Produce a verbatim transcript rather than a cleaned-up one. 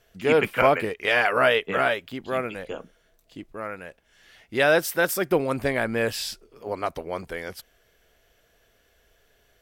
Good. It fuck it. Yeah, right, yeah. right. Keep, Keep running it. Coming. Keep running it. Yeah, that's that's like the one thing I miss. Well, not the one thing. That's